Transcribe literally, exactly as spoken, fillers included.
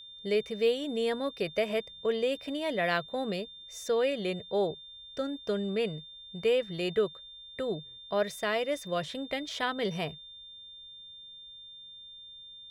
Lethwei नियमों के तहत उल्लेखनीय लड़ाकों में सोए लिन ओ, तुन तुन मिन, डेव लेडुक, टू और साइरस वॉशिंगटन शामिल हैं।